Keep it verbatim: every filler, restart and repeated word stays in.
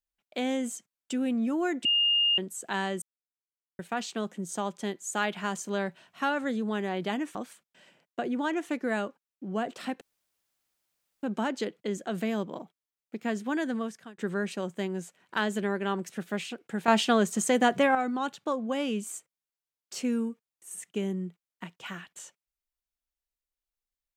is doing your due diligence as a professional consultant, side hustler, however you want to identify, but you want to figure out what type of budget is available. Because one of the most controversial things as an ergonomics prof- professional is to say that there are multiple ways to skin a cat.